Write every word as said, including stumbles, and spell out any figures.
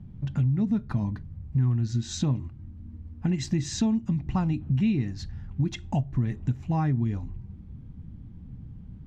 another cog known as the sun, and it's this sun and planet gears which operate the flywheel.